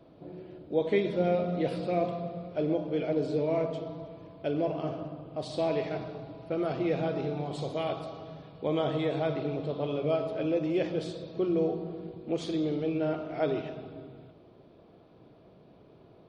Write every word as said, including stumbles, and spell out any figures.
وكيف يختار المقبل على الزواج المرأة الصالحة؟ فما هي هذه المواصفات وما هي هذه المتطلبات الذي يحرص كل مسلم منا عليها؟